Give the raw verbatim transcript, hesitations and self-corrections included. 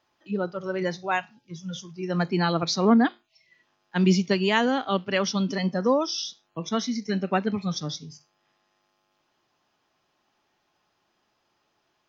i la Torre de Bellesguard és una sortida matinal a Barcelona. En visita guiada el preu són trenta-dos pels socis i trenta-quatre pels no socis.